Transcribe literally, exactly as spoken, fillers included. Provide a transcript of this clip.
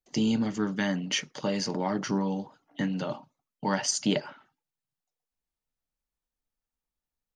The theme of revenge plays a large role in the Oresteia.